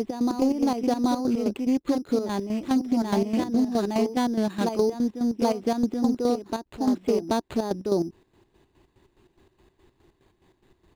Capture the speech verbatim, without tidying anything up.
लाइजामाव लिरगिरिफोरखौ थांखिनानै बुंहरनाय जानो हागौ। लाइजामजोंबो फंसे बाथ्रा दं।